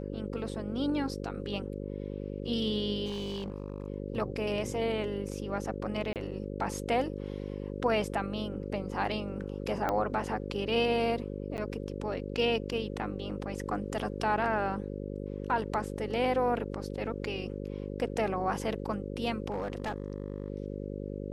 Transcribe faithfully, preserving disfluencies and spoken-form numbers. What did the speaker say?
incluso en niños también. Y lo que es el, si vas a poner el pastel, pues también pensar en qué sabor vas a querer, o qué tipo de queque, y también pues contratar a, al pastelero, repostero que, que te lo va a hacer con tiempo, ¿verdad?